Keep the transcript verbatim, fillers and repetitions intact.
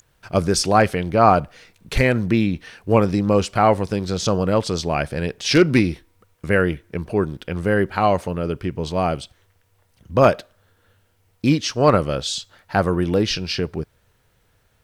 of this life in God can be one of the most powerful things in someone else's life, and it should be very important and very powerful in other people's lives. But each one of us have a relationship with